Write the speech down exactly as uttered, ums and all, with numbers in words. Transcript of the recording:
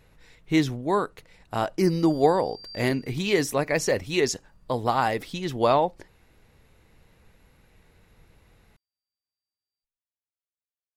his work uh, in the world. And he is, like I said, he is alive. He is well.